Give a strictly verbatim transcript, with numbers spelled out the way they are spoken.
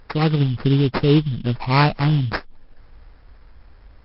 struggling for the achievement of high aims.